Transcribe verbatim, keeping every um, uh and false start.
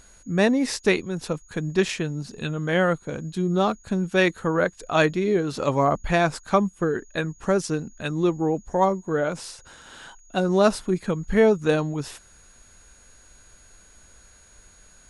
Many statements of conditions in America do not convey correct ideas of our past comfort and present and liberal progress unless we compare them with